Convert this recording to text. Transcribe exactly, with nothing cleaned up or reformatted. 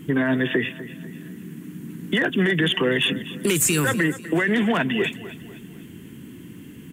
You know, and I say, you have to make this correction. Me too. When you want it.